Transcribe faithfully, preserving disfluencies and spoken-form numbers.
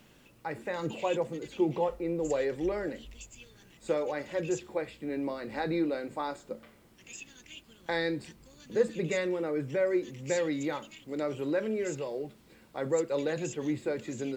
I found quite often that school got in the way of learning. So I had this question in mind, how do you learn faster? And this began when I was very, very young. When I was eleven years old, I wrote a letter to researchers in the